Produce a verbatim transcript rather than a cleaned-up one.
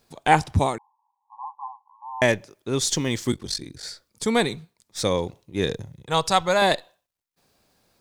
after party. Had there was too many frequencies. Too many. So yeah. And on top of that,